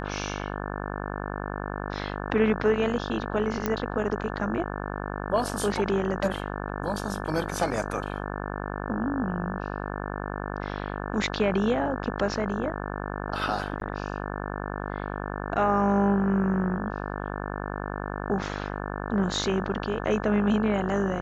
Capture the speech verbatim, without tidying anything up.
Pero yo podría elegir cuál es ese recuerdo que cambia, Vamos a o sería suponer, aleatorio. vamos a suponer que es aleatorio. Mm. Ush, ¿qué haría o qué pasaría? Ajá. Am, uf, no sé, porque ahí también me genera la duda